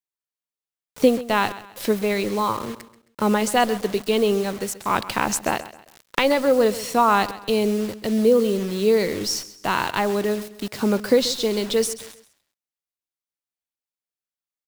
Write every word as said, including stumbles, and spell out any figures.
think that for very long. Um, I said at the beginning of this podcast that I never would have thought in a million years that I would have become a Christian. It just